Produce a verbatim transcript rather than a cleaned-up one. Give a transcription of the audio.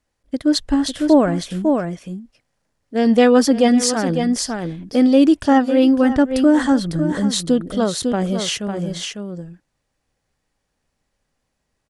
It was past it was four, past I think. four, I think. Then there was again, there silence. Was again silence. Then Lady Clavering went up to her husband and stood close by his shoulder.